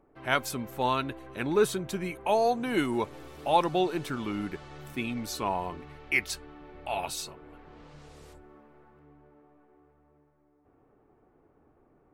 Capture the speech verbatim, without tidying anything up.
have some fun, and listen to the all-new Audible Interlude theme song. It's awesome.